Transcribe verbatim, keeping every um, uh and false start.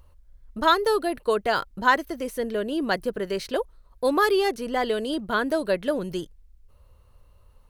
బాంధవ్గఢ్ కోట భారతదేశంలోని మధ్యప్రదేశ్లో ఉమారియా జిల్లాలోని బాంధవ్గఢ్లో ఉంది.